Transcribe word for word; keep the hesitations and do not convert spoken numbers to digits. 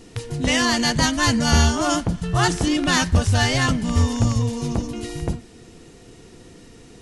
Leo anadanganywa, o si makosa yangu.